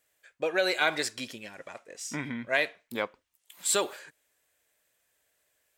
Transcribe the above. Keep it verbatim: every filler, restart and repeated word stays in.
But really, I'm just geeking out about this, mm-hmm. right? Yep. So